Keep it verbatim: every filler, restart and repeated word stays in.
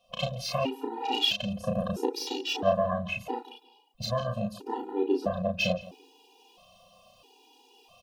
Decipher hash keys at a substage level entropy is one of its primary design objectives.